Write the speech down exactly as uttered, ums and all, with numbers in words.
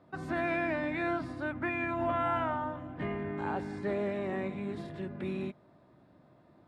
I used to be one. I say I used to be.